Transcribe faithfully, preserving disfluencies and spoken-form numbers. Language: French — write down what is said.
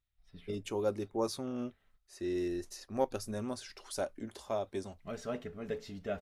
c'est sûr. Et tu regardes les poissons. C'est, c'est- moi, personnellement, je trouve ça ultra apaisant. Ouais, c'est vrai qu'il y a pas mal d'activités à